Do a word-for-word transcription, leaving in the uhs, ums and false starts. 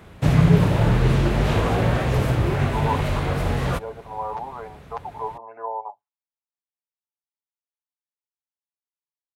Ядерное оружие несет угрозу миллионам.